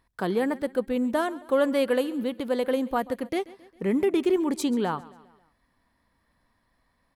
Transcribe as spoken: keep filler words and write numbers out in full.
கல்யாணத்துக்கு பின் தான் குழந்தைகளையும் வீட்டு வேலைகளையும் பார்த்துக்கிட்டு ரெண்டு டிகிரி முடிச்சீங்களா?